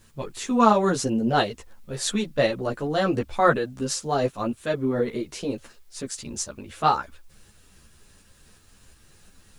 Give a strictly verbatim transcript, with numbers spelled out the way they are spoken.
About two hours in the night, my sweet babe like a lamb departed this life on February eighteenth, sixteen seventy-five.